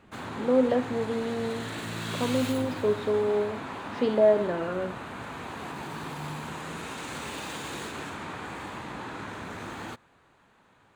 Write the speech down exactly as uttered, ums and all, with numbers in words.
No, love movie, comedy, so-so, thriller, nah.